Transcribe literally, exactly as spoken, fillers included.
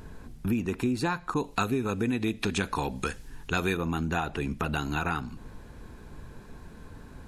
vide che Isacco aveva benedetto Giacobbe, l'aveva mandato in Padan Aram.